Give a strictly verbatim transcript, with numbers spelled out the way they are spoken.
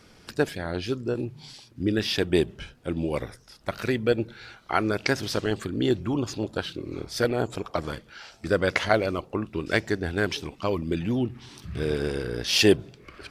مرتفعة جدا من الشباب المورط، تقريبا عندنا ثلاثة وسبعين بالمئة دون ثمانية عشر سنة في القضايا. بطبيعة الحال أنا قلت ونأكد هنا باش نلقاو المليون شاب